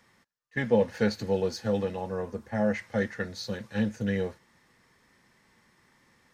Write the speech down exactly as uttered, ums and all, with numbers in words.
Tubod Festival is held in honour of the parish patron Saint Anthony of